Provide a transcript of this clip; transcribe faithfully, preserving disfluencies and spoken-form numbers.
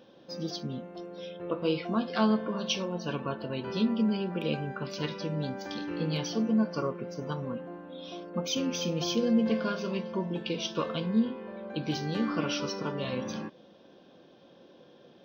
с детьми, пока их мать Алла Пугачева зарабатывает деньги на юбилейном концерте в Минске и не особенно торопится домой. Максим всеми силами доказывает публике, что они и без нее хорошо справляются.